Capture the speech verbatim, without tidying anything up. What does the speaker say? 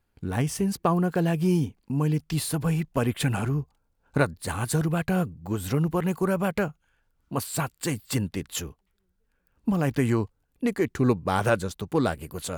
Licence पाउनका लागि मैले ती सबै परीक्षणहरू र जाँचहरूबाट गुज्रनुपर्ने कुराबाट म साँच्चै चिन्तित छु। मलाई त यो निकै ठुलो बाधा जस्तो पो लागेको छ।